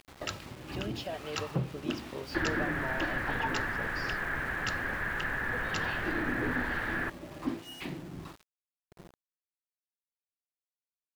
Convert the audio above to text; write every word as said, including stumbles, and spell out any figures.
Gilly Chat Neighborhood Police Post, Holdown Mall, and Edgewood Close.